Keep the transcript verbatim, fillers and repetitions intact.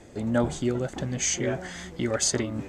No heel lift in this shoe. You are sitting